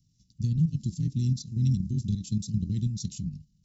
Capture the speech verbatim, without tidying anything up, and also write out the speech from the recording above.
There are now up to five lanes running in both directions on the widened section.